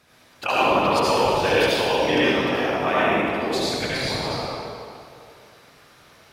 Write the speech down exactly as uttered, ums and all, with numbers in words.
Dauert es doch selbst auf mehrere Jahre ein großes Gewächshaus.